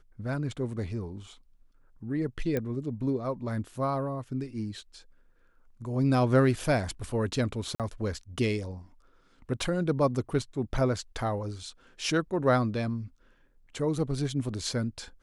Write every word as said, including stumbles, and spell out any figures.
vanished over the hills, reappeared a little blue outline far off in the east, going now very fast before a gentle southwest gale, returned above the Crystal Palace towers, circled round them, chose a position for descent,